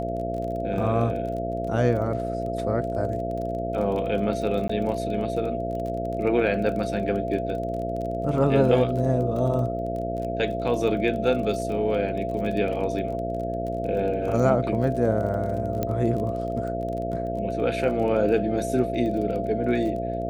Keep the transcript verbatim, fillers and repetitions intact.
اه آه، ايوه عارف، اتفرجت عليه. أو مثلا إيه مصري مثلا، رجل العناب مثلا جامد جدا. الرجل يعني هو العناب، اه. إنتاج قذر جدا بس هو يعني كوميديا عظيمة. آه، لا ممكن كوميديا رهيبة. ما تبقاش فاهم هو ده بيمثلوا في إيه دول أو بيعملوا إيه.